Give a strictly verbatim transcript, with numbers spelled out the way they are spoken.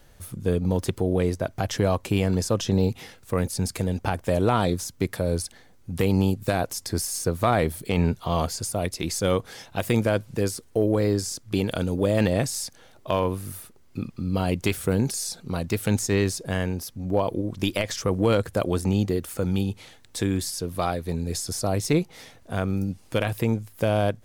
the multiple ways that patriarchy and misogyny, for instance, can impact their lives, because they need that to survive in our society. So I think that there's always been an awareness of my difference, my differences, and what the extra work that was needed for me to survive in this society. Um, but I think that